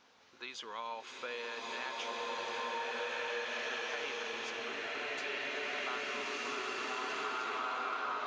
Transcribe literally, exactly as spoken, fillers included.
These are all fed natural havens.